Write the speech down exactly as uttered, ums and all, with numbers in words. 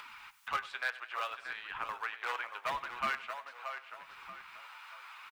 Coach Sinet's, would you rather see have a rebuilding development coach?